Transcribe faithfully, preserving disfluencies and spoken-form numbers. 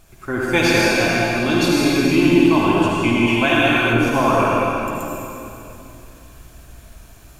Professor at Valencia Community College in Orlando, Florida.